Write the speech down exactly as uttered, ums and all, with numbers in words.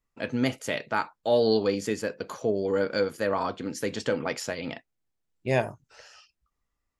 admit it, that always is at the core of, of their arguments. They just don't like saying it. Yeah.